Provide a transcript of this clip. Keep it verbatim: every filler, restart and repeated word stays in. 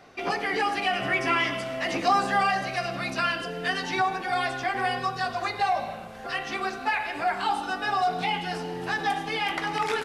She clicked her heels together three times, and she closed her eyes together three times, and then she opened her eyes, turned around, and looked out the window, and she was back in her house in the middle of Kansas, and that's the end of the